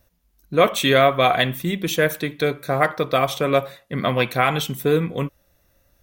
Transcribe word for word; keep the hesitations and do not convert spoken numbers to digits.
Loggia war ein vielbeschäftigter Charakterdarsteller im amerikanischen Film und